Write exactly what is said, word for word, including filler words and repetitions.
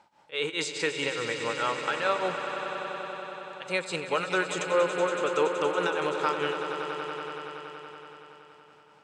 It's because he never made one. Um, I know, I think I've seen one other tutorial for it, but the, the one that I most common